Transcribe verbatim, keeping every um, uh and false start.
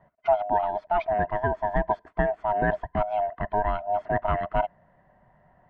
Чуть более успешным оказался запуск станции Марс один, которая, несмотря на